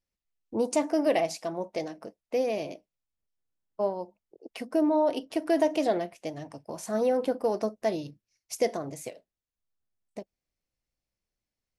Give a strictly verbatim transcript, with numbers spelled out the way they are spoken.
にちゃくぐらいしか持ってなくって、こう、曲もいっきょくだけじゃなくて、なんかこうさん、よんきょく踊ったりしてたんですよ。で